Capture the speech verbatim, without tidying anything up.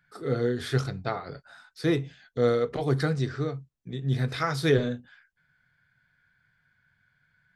呃是很大的。所以呃，包括张继科，你你看他虽然